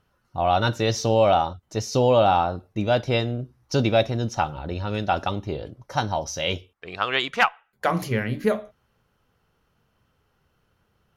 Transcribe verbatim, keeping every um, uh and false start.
好啦，那直接说了啦，直接说了啦，礼拜天这礼拜天这场啊，领航员打钢铁人，看好谁？领航员一票，钢铁人一票。